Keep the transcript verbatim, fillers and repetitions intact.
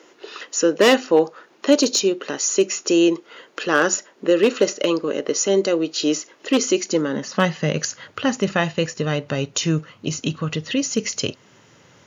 So therefore, thirty-two plus sixteen plus the reflex angle at the center, which is three hundred sixty minus five x, plus the five x divided by two is equal to three hundred sixty.